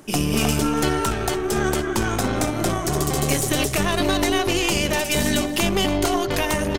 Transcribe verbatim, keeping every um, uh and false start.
Y es el karma de la vida, bien lo que me toca.